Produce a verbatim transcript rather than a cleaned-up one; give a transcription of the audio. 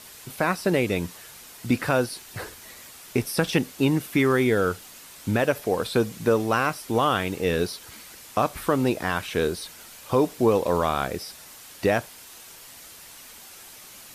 fascinating because it's such an inferior metaphor. So the last line is, up from the ashes, hope will arise, death